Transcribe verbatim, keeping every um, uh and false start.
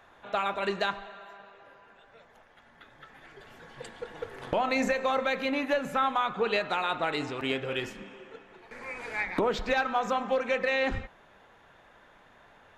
তাড়াতাড়ি যা। ও নিজে করবে কি নিজের জামা খুলে তাড়াতাড়ি জড়িয়ে ধরেছে কুষ্টিয়ার মজমপুর গেটে।